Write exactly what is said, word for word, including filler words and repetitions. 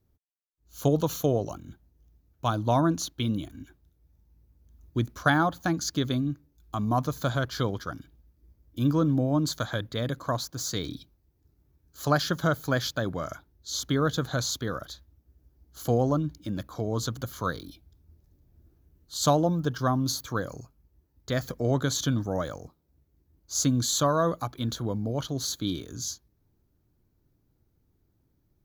For the Fallen by Laurence Binyon. With proud thanksgiving, a mother for her children, England mourns for her dead across the sea. Flesh of her flesh they were, spirit of her spirit, fallen in the cause of the free. Solemn the drums thrill, death august and royal, sings sorrow up into immortal spheres.